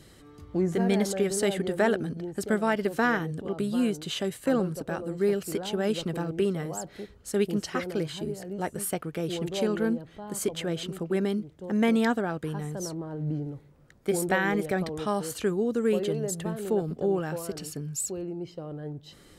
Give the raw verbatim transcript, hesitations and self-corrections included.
The Ministry of Social Development has provided a van that will be used to show films about the real situation of albinos, so we can tackle issues like the segregation of children, the situation for women, and many other albinos. This van is going to pass through all the regions to inform all our citizens.